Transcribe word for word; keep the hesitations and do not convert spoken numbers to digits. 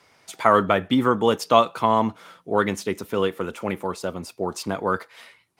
powered by beaver blitz dot com, Oregon State's affiliate for the twenty-four seven Sports Network.